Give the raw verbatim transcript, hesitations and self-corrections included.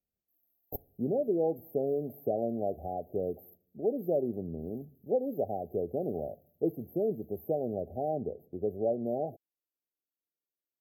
You know the old saying, selling like hotcakes? What does that even mean? What is a hotcake anyway? They should change it to selling like Hondas, because right now,